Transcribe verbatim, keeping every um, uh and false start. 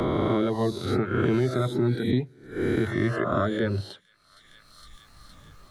ده برضه الميت نفسه اللي انت فيه يفرق معاك جامد.